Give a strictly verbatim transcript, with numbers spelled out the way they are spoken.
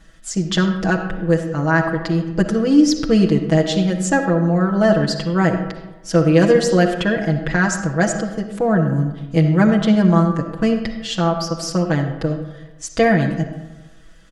She jumped up with alacrity, but Louise pleaded that she had several more letters to write. So the others left her and passed the rest of the forenoon in rummaging among the quaint shops of Sorrento, staring at